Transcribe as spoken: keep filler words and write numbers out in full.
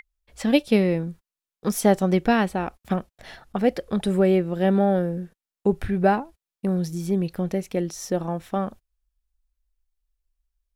C'est vrai que on s'y attendait pas à ça. Enfin, en fait, on te voyait vraiment euh, au plus bas et on se disait mais quand est-ce qu'elle sera enfin